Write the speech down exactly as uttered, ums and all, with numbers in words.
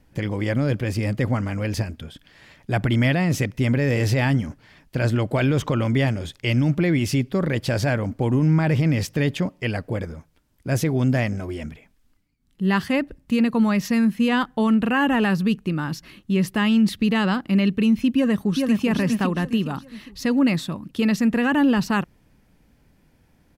del gobierno del presidente Juan Manuel Santos. La primera en septiembre de ese año, tras lo cual los colombianos, en un plebiscito, rechazaron por un margen estrecho el acuerdo. La segunda en noviembre. La J E P tiene como esencia honrar a las víctimas y está inspirada en el principio de justicia restaurativa. Según eso, quienes entregaran las armas